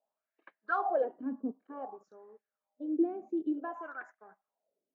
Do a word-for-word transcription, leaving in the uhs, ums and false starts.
Dopo l'attacco a Harrison, gli inglesi invasero la Scozia.